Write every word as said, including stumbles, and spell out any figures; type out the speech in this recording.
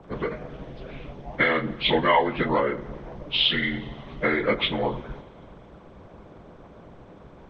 Okay. And so now we can write C A X N O R.